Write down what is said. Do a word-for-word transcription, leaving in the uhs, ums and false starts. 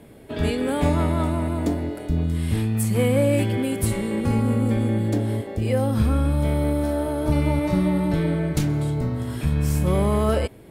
belong. Take me to your heart. For